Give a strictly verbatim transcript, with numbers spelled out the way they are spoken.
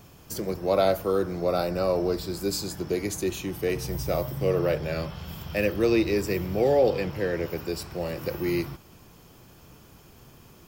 With what I've heard and what I know, which is this is the biggest issue facing South Dakota right now. And it really is a moral imperative at this point that we